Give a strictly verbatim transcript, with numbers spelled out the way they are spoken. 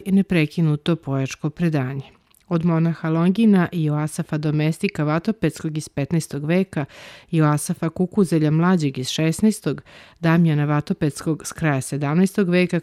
neprekinuto pojačko predanje. Od monaha Longina i Joasafa Domestika Vatopedskog iz petnaestog veka, Joasafa Kukuzelja Mlađeg iz šesnaestog, Damjana Vatopedskog s kraja sedamnaestog veka,